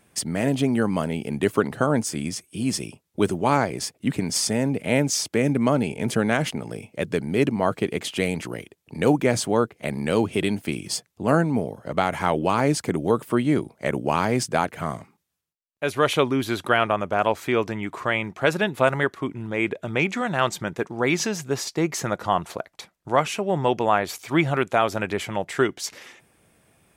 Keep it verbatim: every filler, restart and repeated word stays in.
It's managing your money in different currencies easy. With Wise, you can send and spend money internationally at the mid-market exchange rate. No guesswork and no hidden fees. Learn more about how Wise could work for you at wise dot com. As Russia loses ground on the battlefield in Ukraine, President Vladimir Putin made a major announcement that raises the stakes in the conflict. Russia will mobilize three hundred thousand additional troops.